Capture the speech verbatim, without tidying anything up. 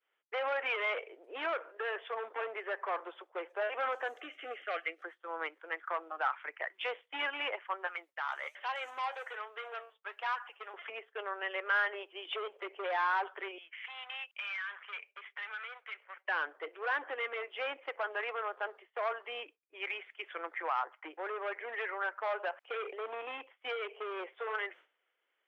Devo dire, io sono un po' in disaccordo su questo. Arrivano tantissimi soldi in questo momento nel Corno d'Africa. Gestirli è fondamentale. Fare in modo che non vengano sprecati, che non finiscono nelle mani di gente che ha altri fini è anche estremamente importante. Durante le emergenze, quando arrivano tanti soldi, i rischi sono più alti. Volevo aggiungere una cosa, che le milizie che sono nel